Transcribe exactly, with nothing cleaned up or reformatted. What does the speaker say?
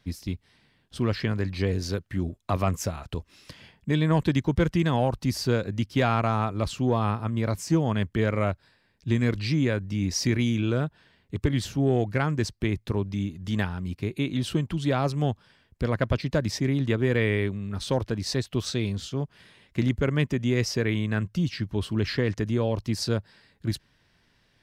sulla scena del jazz più avanzato. Nelle note di copertina Ortiz dichiara la sua ammirazione per l'energia di Cyril e per il suo grande spettro di dinamiche e il suo entusiasmo per la capacità di Cyril di avere una sorta di sesto senso che gli permette di essere in anticipo sulle scelte di Ortiz rispetto